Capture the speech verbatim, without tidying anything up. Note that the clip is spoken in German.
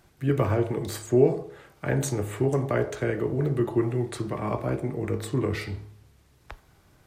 Wir behalten uns vor, einzelne Forenbeiträge ohne Begründung zu bearbeiten oder zu löschen.